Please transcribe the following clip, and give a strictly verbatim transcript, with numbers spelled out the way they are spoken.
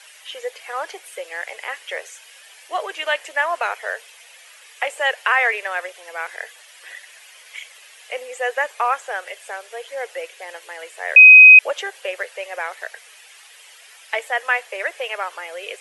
She's a talented singer and actress. What would you like to know about her? I said, I already know everything about her. And he says, that's awesome. It sounds like you're a big fan of Miley Cyrus. What's your favorite thing about her? I said my favorite thing about Miley is